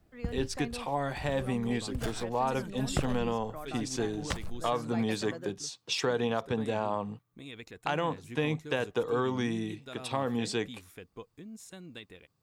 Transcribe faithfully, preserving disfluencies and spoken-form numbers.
Really it's guitar-heavy music. There's a lot of instrumental pieces of the music that's shredding up and down. I don't think that the early guitar music